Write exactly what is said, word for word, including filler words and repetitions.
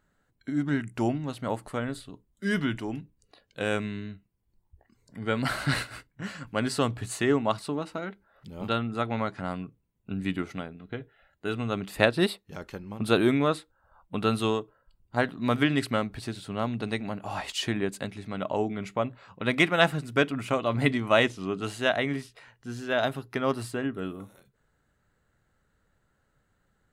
übel dumm, was mir aufgefallen ist, so übel dumm. Ähm, wenn man, man ist so am P C und macht sowas halt. Ja. Und dann sagen wir mal, keine Ahnung, ein Video schneiden, okay? Da ist man damit fertig. Ja, kennt man. Und sagt irgendwas. Und dann so, halt, man will nichts mehr am P C zu tun haben. Und dann denkt man, oh, ich chill jetzt endlich, meine Augen entspannen. Und dann geht man einfach ins Bett und schaut am Handy weiter. So. Das ist ja eigentlich, das ist ja einfach genau dasselbe. So.